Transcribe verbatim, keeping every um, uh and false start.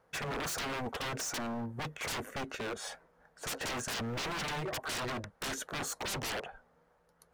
The show also includes some retro features, such as a manually operated baseball scoreboard.